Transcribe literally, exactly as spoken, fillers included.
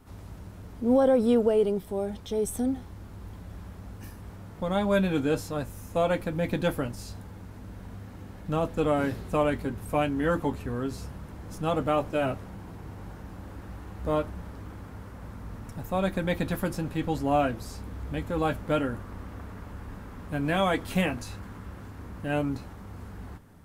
What are you waiting for, Jason? When I went into this, I thought I could make a difference. Not that I thought I could find miracle cures. It's not about that. But I thought I could make a difference in people's lives, make their life better. And now I can't. And